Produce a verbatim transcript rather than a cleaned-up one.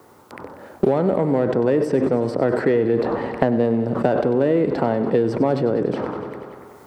One or more delayed signals are created, and then that delay time is modulated.